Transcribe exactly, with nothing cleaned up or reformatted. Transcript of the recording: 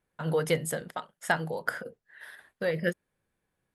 上过健身房，上过课。对，可是